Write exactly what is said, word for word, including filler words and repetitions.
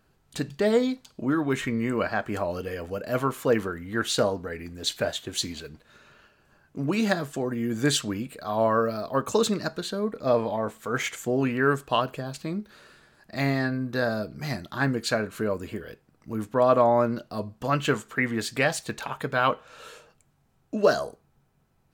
Today, we're wishing you a happy holiday of whatever flavor you're celebrating this festive season. We have for you this week our uh, our closing episode of our first full year of podcasting, and uh, man, I'm excited for y'all to hear it. We've brought on a bunch of previous guests to talk about, well,